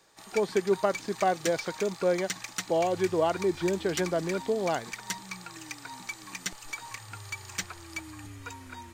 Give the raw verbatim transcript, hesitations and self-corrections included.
Conseguiu participar dessa campanha, pode doar mediante agendamento online.